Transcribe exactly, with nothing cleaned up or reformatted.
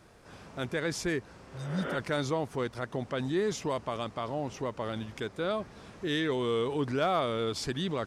intéressés. huit à quinze ans, il faut être accompagné, soit par un parent, soit par un éducateur. Et euh, au-delà, euh, c'est libre.